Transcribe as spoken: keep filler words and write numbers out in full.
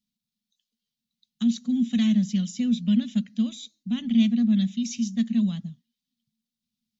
Els confrares i els seus benefactors van rebre beneficis de creuada.